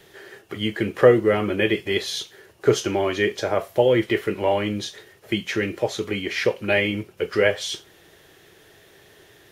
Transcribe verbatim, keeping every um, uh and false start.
But you can program and edit this, customize it to have five different lines featuring possibly your shop name, address,